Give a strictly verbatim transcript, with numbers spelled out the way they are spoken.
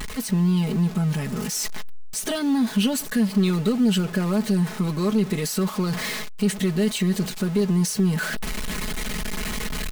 мне не понравилось. Странно, жестко, неудобно, жарковато, в горле пересохло, и в придачу этот победный смех.